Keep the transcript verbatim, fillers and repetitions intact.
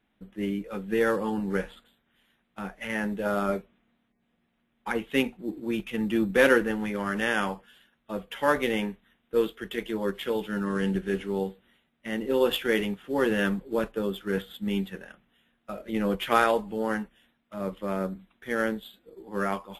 the of their own risks. Uh, and uh, I think we can do better than we are now of targeting those particular children or individuals and illustrating for them what those risks mean to them. Uh, you know, a child born of uh, parents who are alcoholics